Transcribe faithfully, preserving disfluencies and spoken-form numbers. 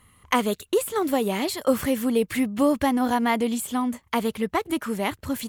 Avec Islande Voyage, offrez-vous les plus beaux panoramas de l'Islande. Avec le pack découverte, profitez